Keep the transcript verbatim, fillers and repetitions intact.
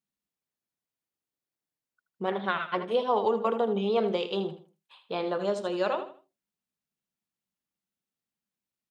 ما أنا هاعدّيها وأقول برضه إن هي مضايقاني، يعني لو هي صغيّرة